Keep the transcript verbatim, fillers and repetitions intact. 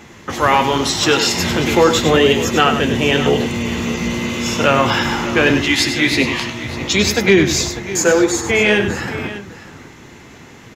Problems, just unfortunately it's not been handled. So go ahead and juice the goosey. Juice the goose. So we scanned